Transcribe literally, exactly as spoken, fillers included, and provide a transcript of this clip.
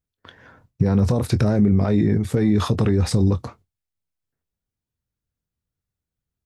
يعني هتعرف تتعامل مع أي في أي خطر يحصل لك.